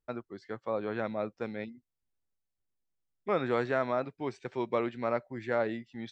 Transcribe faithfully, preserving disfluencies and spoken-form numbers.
Depois que eu ia falar Jorge Amado também. Mano, Jorge Amado, pô, você até falou barulho de maracujá aí, que